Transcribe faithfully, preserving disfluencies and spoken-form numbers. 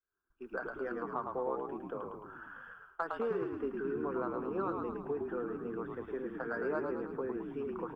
y plantearnos aportes y todo. Ayer este, tuvimos la reunión de encuentro de negociaciones salariales después de cinco